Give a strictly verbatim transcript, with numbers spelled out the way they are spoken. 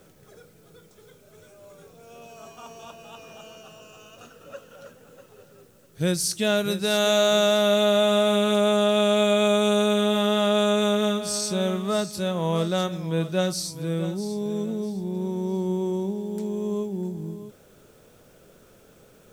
حس کرده ثروت عالم به دست او